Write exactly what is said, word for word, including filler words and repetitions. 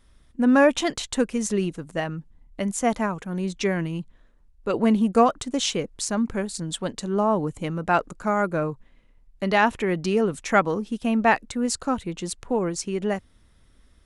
The merchant took his leave of them, and set out on his journey, but when he got to the ship some persons went to law with him about the cargo, and after a deal of trouble he came back to his cottage as poor as he had left.